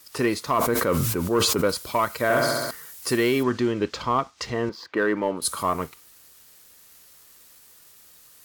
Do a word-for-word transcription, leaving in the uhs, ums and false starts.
today's topic of the Worst the Best podcast. Today we're doing the top ten scary moments caught on